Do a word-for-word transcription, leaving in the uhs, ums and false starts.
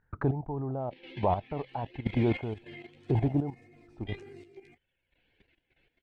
snorkelling പോലുള്ള water ആക്ടിവിറ്റികൾക്ക് എന്തെങ്കിലും സുഖം